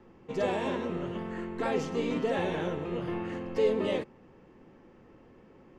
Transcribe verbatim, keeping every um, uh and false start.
Den, každý den, ty mě